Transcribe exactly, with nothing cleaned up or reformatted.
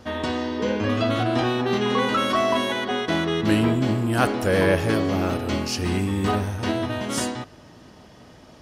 Minha terra é Laranjeiras,